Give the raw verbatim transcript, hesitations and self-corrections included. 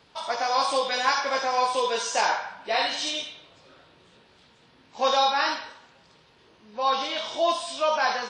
و تواصوا بالحق و تواصوا بالصبر. یعنی چی؟ خداوند واژه خسر را بعد از